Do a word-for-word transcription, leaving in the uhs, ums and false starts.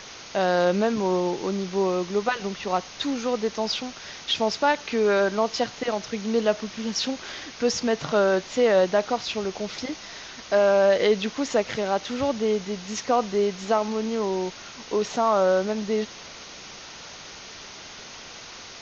euh, même au, au niveau euh, global, donc il y aura toujours des tensions. Je pense pas que euh, l'entièreté entre guillemets de la population peut se mettre euh, euh, d'accord sur le conflit, euh, et du coup ça créera toujours des, des discordes, des disharmonies au, au sein euh, même des